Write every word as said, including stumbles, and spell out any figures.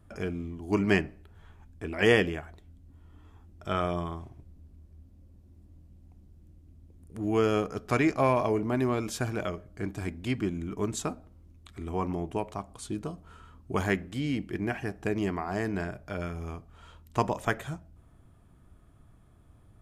الغلمان العيال يعني. آه والطريقة او المانيوال سهلة قوي. انت هتجيب الأنثى اللي هو الموضوع بتاع القصيدة، وهتجيب الناحية التانية معانا آه طبق فاكهة